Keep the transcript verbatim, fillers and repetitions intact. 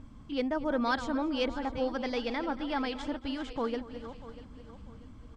எந்த ஒரு மாற்றமும் ஏற்பட போவதில்லை என மத்திய அமைச்சர் பியூஷ் கோயல்